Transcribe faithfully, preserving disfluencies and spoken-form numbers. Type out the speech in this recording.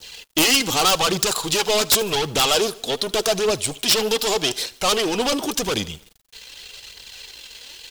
এই ভাড়া বাড়িটা খুঁজে পাওয়ার জন্য দালালের কত টাকা দেওয়া যুক্তিসঙ্গত হবে তা আমি অনুমান করতে পারিনি।